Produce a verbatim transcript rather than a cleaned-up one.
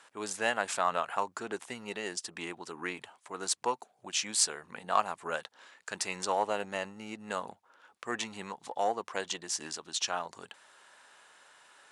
It was then I found out how good a thing it is to be able to read, for this book, which you, sir, may not have read, contains all that a man need know, purging him of all the prejudices of his childhood.